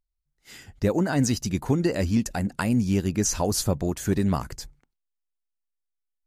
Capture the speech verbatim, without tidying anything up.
Der uneinsichtige Kunde erhielt ein einjähriges Hausverbot für den Markt.